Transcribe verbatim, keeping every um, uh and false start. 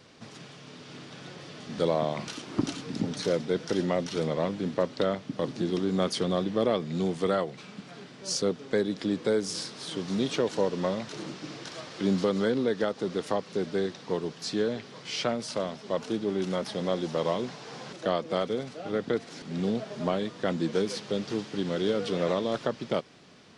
de la funcția de primar general din partea Partidului Național Liberal. Nu vreau să periclitez sub nicio formă, prin bănuieli legate de fapte de corupție, șansa Partidului Național Liberal. Ca atare, repet, nu mai candidez pentru primăria generală a capitalei.